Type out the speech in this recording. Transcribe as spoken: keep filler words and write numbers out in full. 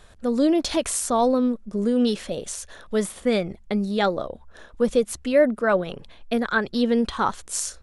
The lunatic's solemn, gloomy face was thin and yellow, with its beard growing in uneven tufts.